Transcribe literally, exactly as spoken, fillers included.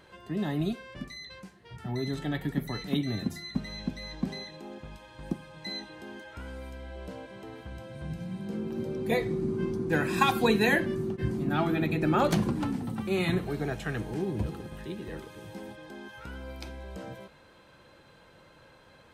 three ninety. And we're just gonna cook it for eight minutes. Okay, they're halfway there. And now we're gonna get them out and we're gonna turn them. Ooh, look how pretty they're looking.